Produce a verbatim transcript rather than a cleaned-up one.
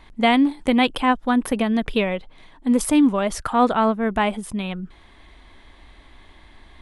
Then the nightcap once again appeared, and the same voice called Oliver by his name.